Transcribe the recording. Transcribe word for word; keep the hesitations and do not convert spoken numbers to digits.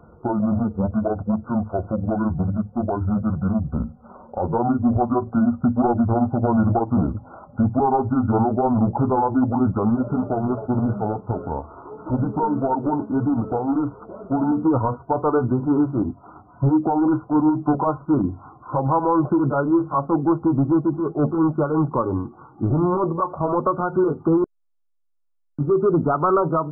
রাস্তায় নেমে প্রতিবাদ করছেন শাসক দলের দুর্বৃত্ত বাহিনীদের বিরুদ্ধে। আগামী দু হাজার তেইশ ত্রিপুরা বিধানসভা নির্বাচনে ত্রিপুরা রাজ্যে জনগণ রুখে দাঁড়াবে বলে জানিয়েছেন কংগ্রেস কর্মী সমর্থকরা। সুদীপ্রায় বর্মন এদিন কংগ্রেস কর্মীকে হাসপাতালে দেখে এসে সেই কংগ্রেস কর্মী প্রকাশ্যে সভামঞ্চে দাঁড়িয়ে শাসক গোষ্ঠী বিজেপিকে ওপেন চ্যালেঞ্জ করেন। হিম্মত বা ক্ষমতা থাকলে কেউ বিজেপির জাবানা